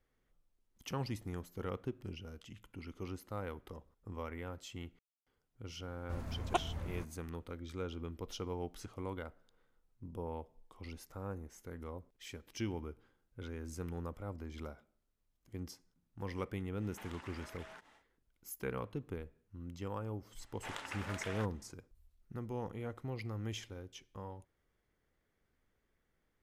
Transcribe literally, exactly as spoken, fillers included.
Wciąż istnieją stereotypy, że ci, którzy korzystają, to wariaci, że przecież nie jest ze mną tak źle, żebym potrzebował psychologa, bo korzystanie z tego świadczyłoby, że jest ze mną naprawdę źle. Więc może lepiej nie będę z tego korzystał. Stereotypy działają w sposób zniechęcający. No bo jak można myśleć o